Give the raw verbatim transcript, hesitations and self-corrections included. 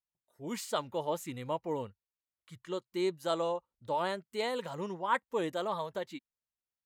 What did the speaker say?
खूश सामको हो सिनेमा पळोवन. कितलो तेंप जालो दोळ्यांत तेल घालून वाट पळयतालों हांव ताची.